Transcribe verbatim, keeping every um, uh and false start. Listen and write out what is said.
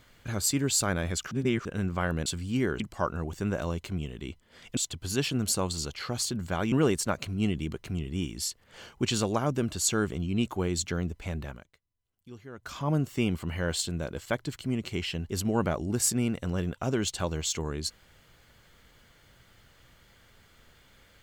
how Cedars-Sinai has created an environment of years partner within the L A community to position themselves as a trusted value. Really, it's not community, but communities, which has allowed them to serve in unique ways during the pandemic. You'll hear a common theme from Hairston that effective communication is more about listening and letting others tell their stories